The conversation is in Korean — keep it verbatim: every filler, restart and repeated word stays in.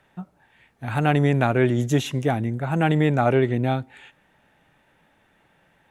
하나님이 나를 잊으신 게 아닌가? 하나님이 나를 그냥